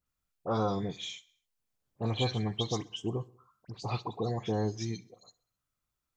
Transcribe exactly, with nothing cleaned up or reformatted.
آه ماشي. أنا شايف إن مسلسل الأسطورة يستحق القيامة في هذه